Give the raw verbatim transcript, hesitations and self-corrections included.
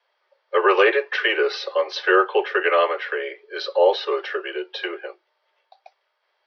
A related treatise on spherical trigonometry is also attributed to him.